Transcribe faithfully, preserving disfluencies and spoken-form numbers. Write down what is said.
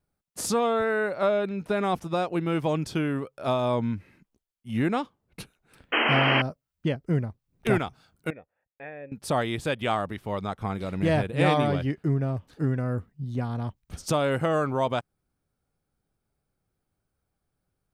So, and then after that, we move on to um, Una? Uh, yeah, Una. Una. Yeah. Una. And sorry, you said Yara before, and that kind of got in my yeah, head. Yara, anyway. you, Una, Uno, Yana. So her and Robert